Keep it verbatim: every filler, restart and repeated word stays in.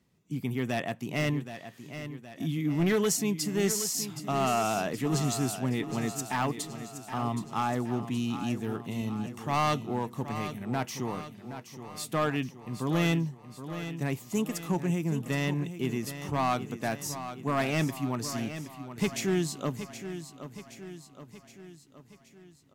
You can hear that at the end. That at the end. You, when you're listening to this, uh, if you're listening to this when it when it's out, um, I will be either in Prague or Copenhagen. I'm not sure. Started in Berlin, then I think it's Copenhagen, and then it is Prague. But that's where I am. If you want to see pictures of pictures of pictures of pictures of pictures.